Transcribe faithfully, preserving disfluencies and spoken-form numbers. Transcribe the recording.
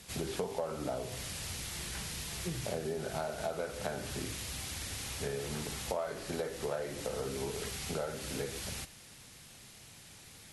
the so-called love, as in other countries, the boy select wife or girl select